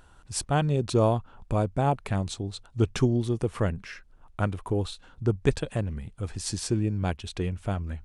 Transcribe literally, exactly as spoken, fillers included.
The Spaniards are, by bad counsels, the tools of the French, and of course the bitter enemy of His Sicilian Majesty and family.